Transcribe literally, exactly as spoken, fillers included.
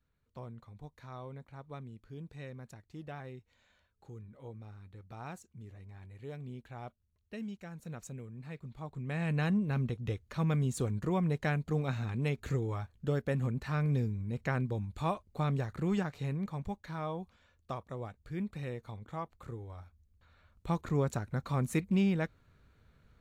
ตนของพวกเขานะครับว่ามีพื้นเพมาจากที่ใดคุณโอมาเดอะบัสมีรายงานในเรื่องนี้ครับได้มีการสนับสนุนให้คุณพ่อคุณแม่นั้นนำเด็กๆเข้ามามีส่วนร่วมในการปรุงอาหารในครัวโดยเป็นหนทางหนึ่งในการบ่มเพาะความอยากรู้อยากเห็นของพวกเขาต่อประวัติพื้นเพของครอบครัวพ่อครัวจากนครซิดนีย์และ